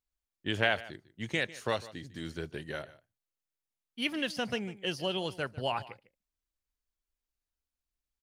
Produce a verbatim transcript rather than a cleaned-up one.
You just have to. You can't trust these dudes that they got. Even if something as little as they're blocking.